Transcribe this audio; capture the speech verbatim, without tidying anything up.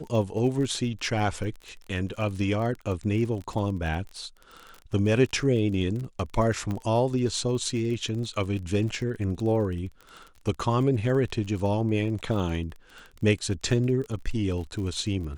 of oversea traffic and of the art of naval combats, the Mediterranean, apart from all the associations of adventure and glory, the common heritage of all mankind, makes a tender appeal to a seaman.